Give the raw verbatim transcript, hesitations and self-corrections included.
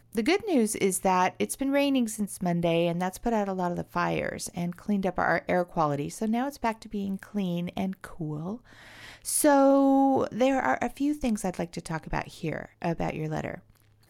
The good news is that it's been raining since Monday, and that's put out a lot of the fires and cleaned up our air quality. So now it's back to being clean and cool. So there are a few things I'd like to talk about here about your letter.